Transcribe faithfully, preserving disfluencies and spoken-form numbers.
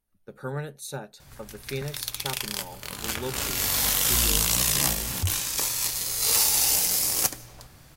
The permanent set of the Phoenix Shopping Mall was located in the studio of Live!